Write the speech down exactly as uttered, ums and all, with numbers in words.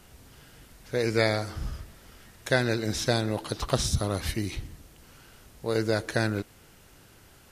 فإذا كان الإنسان قد قصر فيه، وإذا كان